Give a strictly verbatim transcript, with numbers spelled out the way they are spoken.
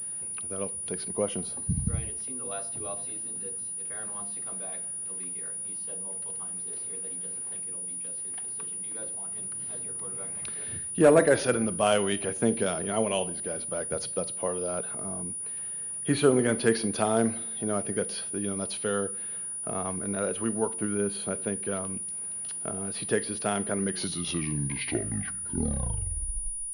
That'll take some questions. Brian, it's seen the last two off seasons that if Aaron wants to come back, he'll be here. He said multiple times this year that he doesn't think it'll be just his decision. Do you guys want him as your quarterback next year? Yeah, like I said in the bye week, I think uh, you know I want all these guys back. That's that's part of that. Um, he's certainly going to take some time. You know, I think that's you know that's fair. Um, and as we work through this, I think um, uh, as he takes his time, kind of makes his decision to start his